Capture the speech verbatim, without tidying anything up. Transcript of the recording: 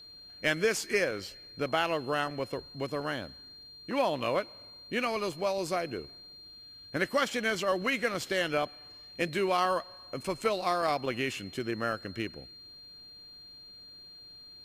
And this is the battleground with, with Iran. You all know it. You know it as well as I do. And the question is, are we going to stand up and do our, fulfill our obligation to the American people?